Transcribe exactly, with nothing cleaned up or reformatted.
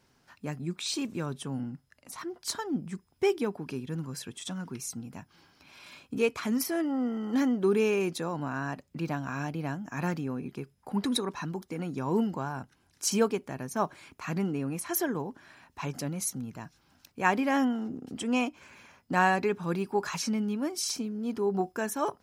약 육십여 종, 삼천육백여 곡에 이르는 것으로 추정하고 있습니다. 이게 단순한 노래죠. 뭐 아리랑 아리랑 아라리오 이렇게 공통적으로 반복되는 여음과 지역에 따라서 다른 내용의 사설로 발전했습니다. 이 아리랑 중에 나를 버리고 가시는 님은 심리도 못 가서